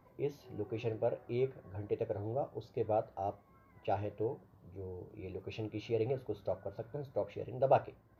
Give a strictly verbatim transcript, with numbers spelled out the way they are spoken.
इस लोकेशन पर एक घंटे तक रहूँगा। उसके बाद आप चाहे तो जो ये लोकेशन की शेयरिंग है उसको स्टॉप कर सकते हैं, स्टॉप शेयरिंग दबा के।